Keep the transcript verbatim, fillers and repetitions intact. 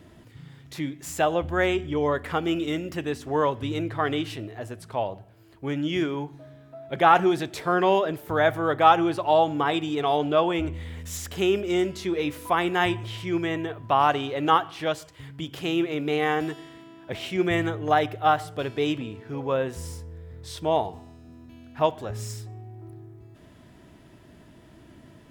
to celebrate your coming into this world, the incarnation, as it's called, when you, a God who is eternal and forever, a God who is almighty and all-knowing, came into a finite human body and not just became a man, a human like us, but a baby who was small, helpless,